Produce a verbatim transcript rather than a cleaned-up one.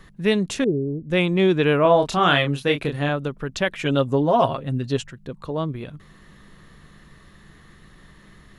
Then, too, they knew that at all times they could have the protection of the law in the District of Columbia.